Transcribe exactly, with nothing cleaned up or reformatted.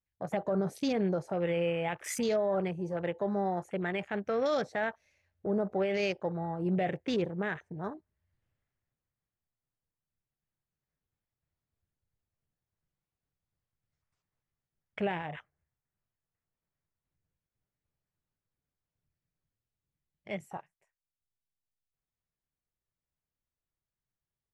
o sea, conociendo sobre acciones y sobre cómo se manejan todo, ya uno puede como invertir más, ¿no? Claro, exacto.